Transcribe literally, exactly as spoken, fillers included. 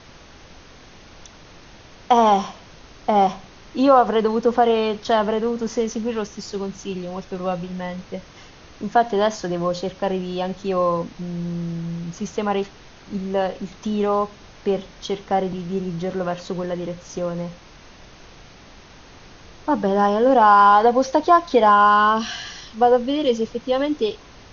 Eh, eh, io avrei dovuto fare, cioè avrei dovuto se- seguire lo stesso consiglio, molto probabilmente. Infatti adesso devo cercare di anch'io mh, sistemare il, il- il tiro per cercare di dirigerlo verso quella direzione. Vabbè, dai, allora dopo sta chiacchiera vado a vedere se effettivamente